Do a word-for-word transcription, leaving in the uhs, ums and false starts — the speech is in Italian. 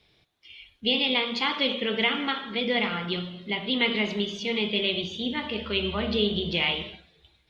Viene lanciato il programma Vedo Radio, la prima trasmissione televisiva che coinvolge i D J.